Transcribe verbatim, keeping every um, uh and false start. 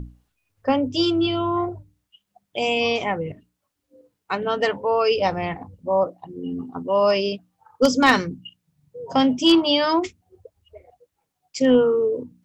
Continue. Eh, a ver. Another boy. A ver. Boy, a boy. Guzmán. Continue to